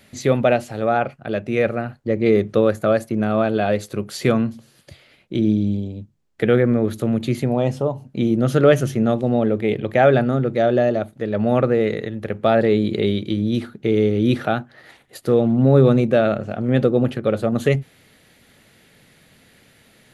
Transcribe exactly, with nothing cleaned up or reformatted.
misión para salvar a la Tierra, ya que todo estaba destinado a la destrucción. Y creo que me gustó muchísimo eso. Y no solo eso, sino como lo que, lo que habla, ¿no? Lo que habla de la- del amor de, entre padre y, e- y hij- eh, hija. Estuvo muy bonita. O sea, a mí me tocó mucho el corazón. No sé